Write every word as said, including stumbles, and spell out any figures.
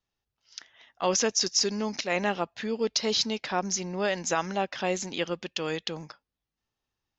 Außer zur Zündung kleinerer Pyrotechnik haben sie nur in Sammlerkreisen ihre Bedeutung.